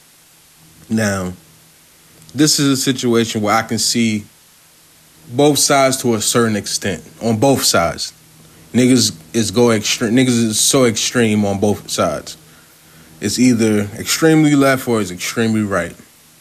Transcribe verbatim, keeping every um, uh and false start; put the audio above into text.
Now, this is a situation where I can see both sides to a certain extent. On both sides. Niggas is go extreme. Niggas is so extreme on both sides. It's either extremely left or it's extremely right.